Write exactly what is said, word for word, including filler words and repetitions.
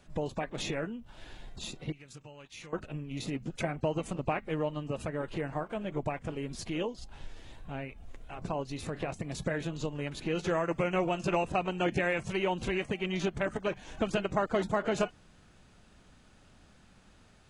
Ball's back with Sheridan. He gives the ball out short, and usually try and build it from the back. They run on the figure of Kieran Harkin. They go back to Liam Scales. I apologies for casting aspersions on Liam Scales. Gerardo Bruno wins it off him, and now Derry have three on three if they can use it perfectly. Comes into Parkhouse. Parkhouse up.